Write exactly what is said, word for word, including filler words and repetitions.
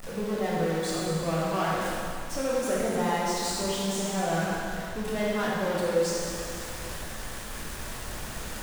who were members of the Broad Heart. So it was like a vast scorching Sahara with red hot boulders